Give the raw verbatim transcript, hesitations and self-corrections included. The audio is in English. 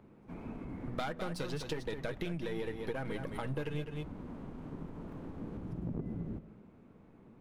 Barton suggested a thirteen-layered pyramid underneath